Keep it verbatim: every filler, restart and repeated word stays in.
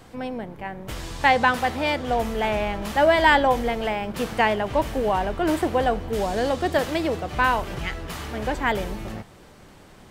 ไม่เหมือนกันไปบางประเทศลมแรงแล้วเวลาลมแรงๆจิตใจเราก็กลัวเราก็รู้สึกว่าเรากลัวแล้วเราก็จะไม่อยู่กับเป้าอย่างเงี้ยมันก็ชาเลนจ์